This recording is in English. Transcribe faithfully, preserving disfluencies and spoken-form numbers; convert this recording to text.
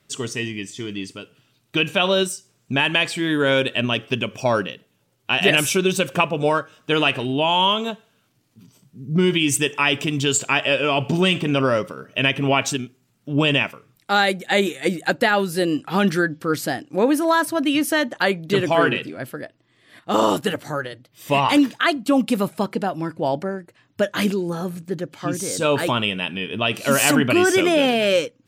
Scorsese gets two of these, but Goodfellas, Mad Max Fury Road, and like The Departed. I, yes. And I'm sure there's a couple more. They're like long movies that I can just, I, I'll blink and they're over, and I can watch them whenever. I, I, I a thousand, hundred percent. What was the last one that you said? I did Departed. agree with you. I forget. Oh, The Departed. Fuck. And I don't give a fuck about Mark Wahlberg, but I love The Departed. He's so I, funny in that movie. Like, or everybody's so good, so good in it.